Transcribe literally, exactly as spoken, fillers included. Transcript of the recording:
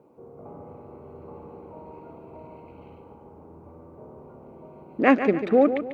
Nach dem Tod